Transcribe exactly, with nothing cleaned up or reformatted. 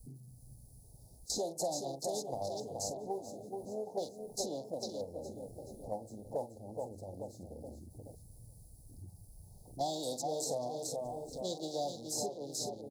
现在呢，这一条是不许污秽戒恨的人同居共同住在一起的人。那也就是说，你必要以此为戒。